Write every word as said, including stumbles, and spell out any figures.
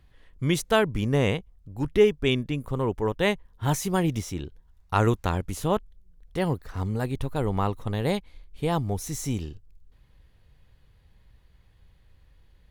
Mister বীনে গোটেই পেইণ্টিংখনৰ ওপৰতে হাঁচি মাৰি দিছিল আৰু তাৰপিছত তেওঁৰ ঘাম লাগি থকা ৰুমালখনেৰে সেয়া মচিছিল।